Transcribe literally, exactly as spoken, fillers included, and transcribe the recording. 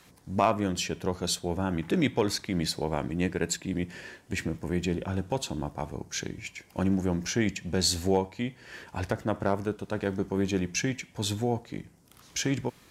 bawiąc się trochę słowami, tymi polskimi słowami, nie greckimi, byśmy powiedzieli, ale po co ma Paweł przyjść? Oni mówią przyjdź bez zwłoki, ale tak naprawdę to tak jakby powiedzieli przyjdź po zwłoki. Przyjdź, bo